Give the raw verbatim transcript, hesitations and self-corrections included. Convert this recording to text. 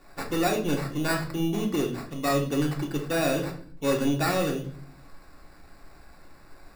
politeness in asking details about domestic affairs was empowering.